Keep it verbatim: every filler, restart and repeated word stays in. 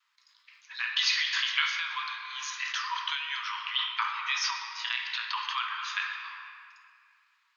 La biscuiterie Lefebvre de Nice est toujours tenue aujourd'hui par les descendants directs d'Antoine Lefebvre.